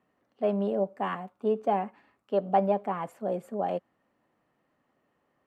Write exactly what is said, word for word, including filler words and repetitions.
เลยมีโอกาสที่จะเก็บบรรยากาศสวยๆ